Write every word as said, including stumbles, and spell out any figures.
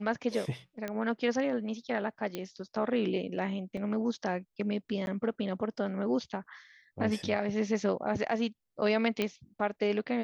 más que yo. Era como, no quiero salir ni siquiera a la calle, esto está horrible, la gente no me gusta, que me pidan propina por todo, no me gusta. Ay, Así que sí. a veces eso, así, así, obviamente es parte de lo que